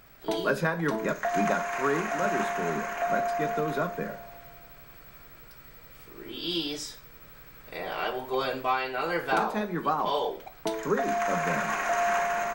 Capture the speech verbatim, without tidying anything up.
Let's have your, yep, we got three letters for you. Let's get those up there. Freeze. Yeah, I will go ahead and buy another vowel. Let's have your vowel. Oh. Three of them.